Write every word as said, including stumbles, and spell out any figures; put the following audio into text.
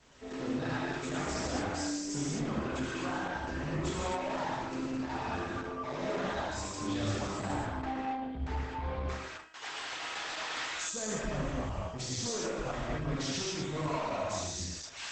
Same paper, it's a toilet paper which took me from our classes.